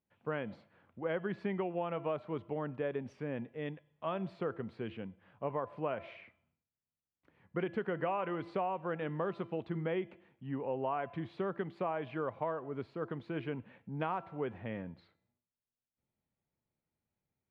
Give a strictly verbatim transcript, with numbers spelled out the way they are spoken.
Friends, every single one of us was born dead in sin, in uncircumcision of our flesh. But it took a God who is sovereign and merciful to make you alive, to circumcise your heart with a circumcision not with hands.